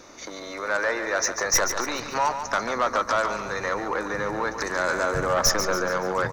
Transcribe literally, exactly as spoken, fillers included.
Y una ley de asistencia al turismo, también va a tratar un D N U, el D N U este y la, la derogación del D N U este.